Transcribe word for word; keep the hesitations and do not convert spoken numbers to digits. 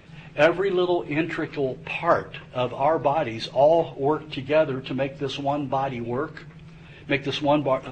Every little integral part of our bodies all work together to make this one body work, make this one bar,